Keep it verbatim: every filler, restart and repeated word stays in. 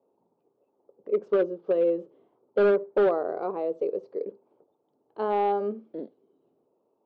explosive plays, therefore Ohio State was screwed. Um, mm.